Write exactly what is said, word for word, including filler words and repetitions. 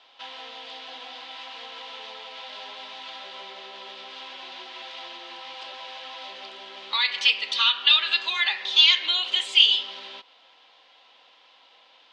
Or I could take the top note of the chord, I can't move the C.